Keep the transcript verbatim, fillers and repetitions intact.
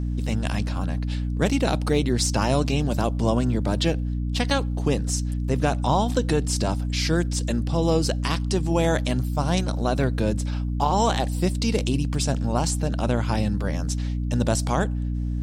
Everything iconic. Ready to upgrade your style game without blowing your budget? Check out Quince. They've got all the good stuff, shirts and polos, activewear, and fine leather goods, all at fifty to eighty percent less than other high-end brands. And the best part?